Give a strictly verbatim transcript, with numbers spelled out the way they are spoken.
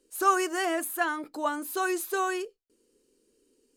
Soy de San Juan, soy, soy.